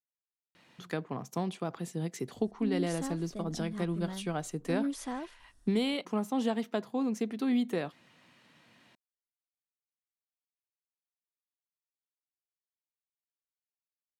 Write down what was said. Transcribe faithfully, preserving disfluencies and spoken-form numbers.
En tout cas, pour l'instant, tu vois, après, c'est vrai que c'est trop cool d'aller à la salle de sport direct à l'ouverture à sept heures. Mais pour l'instant, j'y arrive pas trop, donc c'est plutôt huit heures.